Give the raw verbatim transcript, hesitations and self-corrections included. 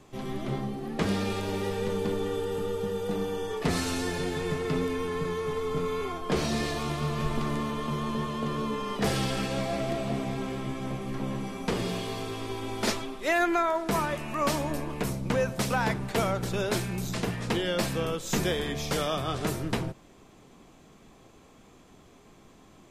In a white room with black curtains near the station,